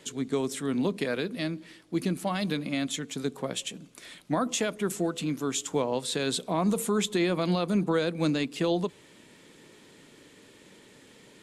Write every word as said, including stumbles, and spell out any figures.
we go through and look at it, and we can find an answer to the question. Mark chapter fourteen, verse twelve says, on the first day of unleavened bread, when they killed the